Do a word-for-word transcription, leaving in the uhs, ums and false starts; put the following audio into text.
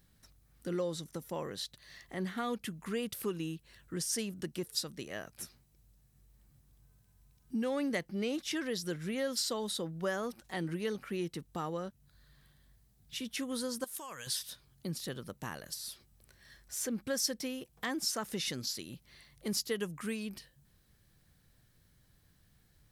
the laws of the forest, and how to gratefully receive the gifts of the earth. Knowing that nature is the real source of wealth and real creative power, she chooses the forest instead of the palace. Simplicity and sufficiency instead of greed